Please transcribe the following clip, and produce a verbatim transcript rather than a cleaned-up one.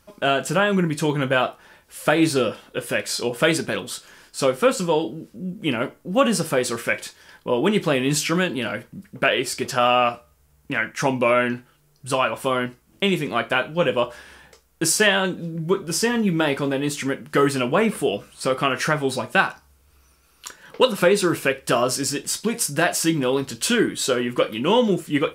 Uh, today I'm going to be talking about phaser effects, or phaser pedals. So first of all, you know, what is a phaser effect? Well, when you play an instrument, you know, bass, guitar, you know, trombone, xylophone, anything like that, whatever, the sound, the sound you make on that instrument goes in a waveform, so it kind of travels like that. What the phaser effect does is it splits that signal into two. So you've got your normal, you've got